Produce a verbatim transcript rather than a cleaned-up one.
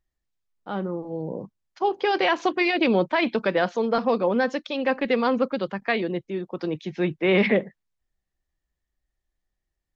あの、東京で遊ぶよりもタイとかで遊んだ方が同じ金額で満足度高いよねっていうことに気づいて、